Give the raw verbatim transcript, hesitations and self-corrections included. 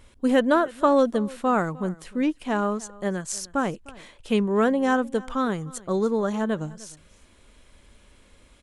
We had not followed them far when three cows and a spike came running out of the pines a little ahead of us.